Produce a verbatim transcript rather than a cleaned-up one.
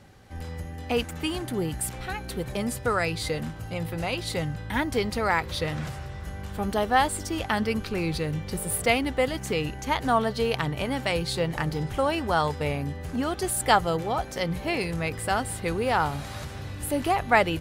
Eight themed weeks packed with inspiration, information, and interaction. From diversity and inclusion to sustainability, technology and innovation and employee well-being, you'll discover what and who makes us who we are. So get ready